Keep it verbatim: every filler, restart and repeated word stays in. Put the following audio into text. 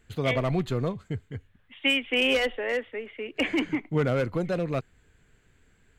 Esto da eh, para mucho, ¿no? Sí, sí, eso es, sí, sí. Bueno, a ver, cuéntanos la...